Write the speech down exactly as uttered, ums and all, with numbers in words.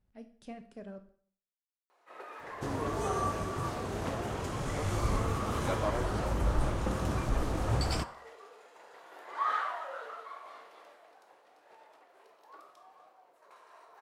I can't get up.